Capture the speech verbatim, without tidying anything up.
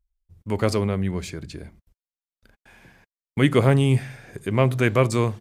bo okazał nam miłosierdzie. Moi kochani, mam tutaj bardzo